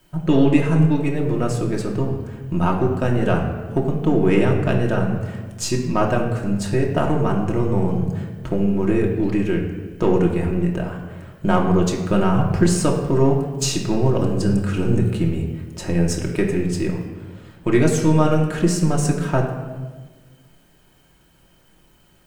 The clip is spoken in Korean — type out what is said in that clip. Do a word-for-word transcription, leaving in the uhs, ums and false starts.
또 우리 한국인의 문화 속에서도 마구간이란 혹은 또 외양간이란 집 마당 근처에 따로 만들어 놓은 동물의 우리를 떠오르게 합니다. 나무로 짓거나 풀섭으로 지붕을 얹은 그런 느낌이 자연스럽게 들지요. 우리가 수많은 크리스마스 카드